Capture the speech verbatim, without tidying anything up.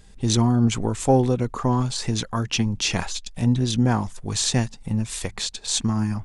His arms were folded across his arching chest, and his mouth was set in a fixed smile.